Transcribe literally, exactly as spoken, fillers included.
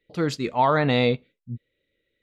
alters the R N A